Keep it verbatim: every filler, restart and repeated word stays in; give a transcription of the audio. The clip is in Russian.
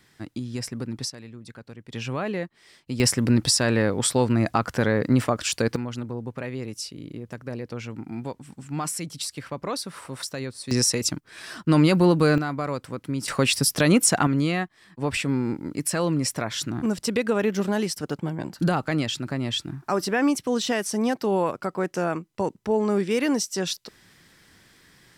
И если бы написали люди, которые переживали, и если бы написали условные акторы, не факт, что это можно было бы проверить и так далее, тоже в масса этических вопросов встает в связи с этим. Но мне было бы наоборот, вот Митя хочет отстраниться, а мне, в общем, и целом не страшно. Но в тебе говорит журналист в этот момент. Да, конечно, конечно. А у тебя, Мить, получается, нету какой-то полной уверенности, что...